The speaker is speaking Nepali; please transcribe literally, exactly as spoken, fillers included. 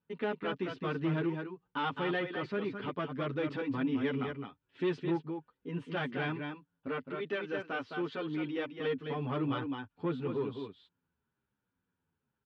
का प्रतिस्पर्धीहरू आफैलाई कसरी खपत गर्दैछन् भनी हेर्न फेसबुक, इन्स्टाग्राम र ट्विटर जस्ता सोशल मिडिया प्लेटफर्महरूमा खोज्नुहोस्।